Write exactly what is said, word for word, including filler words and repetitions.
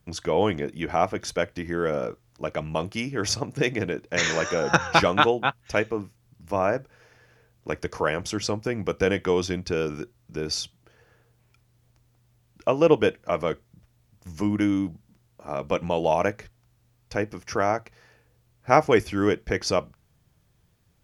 going, you half expect to hear a like a monkey or something, and it and like a jungle type of vibe, like the Cramps or something. But then it goes into th- this a little bit of a voodoo, uh, but melodic type of track. Halfway through, it picks up